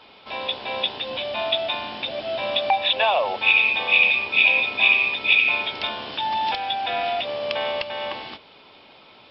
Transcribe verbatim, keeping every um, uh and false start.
Snow.